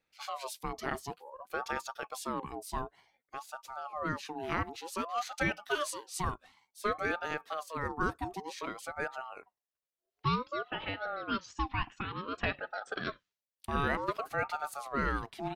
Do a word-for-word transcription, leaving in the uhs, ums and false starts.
Just fantastic, fantastic episode. And so, this iteration we had, and she said you should turn to Cassie. So, so glad to have Cassie on. Welcome to the show, Samantha. Thank you for having me. I'm super excited to talk with you today. Uh, I'm looking forward to this as well. Can you,